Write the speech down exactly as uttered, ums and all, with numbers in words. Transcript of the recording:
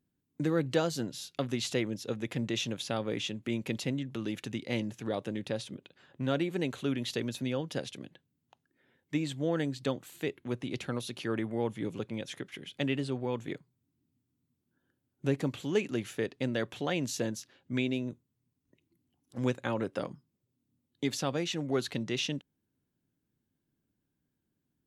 There are dozens of these statements of the condition of salvation being continued belief to the end throughout the New Testament, not even including statements from the Old Testament. These warnings don't fit with the eternal security worldview of looking at Scriptures, and it is a worldview. They completely fit in their plain sense, meaning without it, though. If salvation was conditioned